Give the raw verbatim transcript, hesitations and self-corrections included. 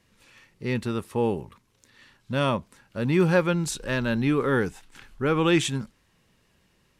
into the fold. Now, a new heavens and a new earth. Revelation